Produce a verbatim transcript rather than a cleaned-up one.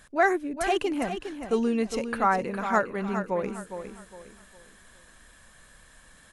Where have you Where taken have you him? Taken him? The lunatic, the lunatic cried in a heart-rending voice. voice.